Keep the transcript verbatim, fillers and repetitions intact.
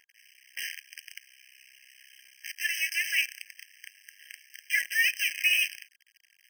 What are you doing? You're breaking me!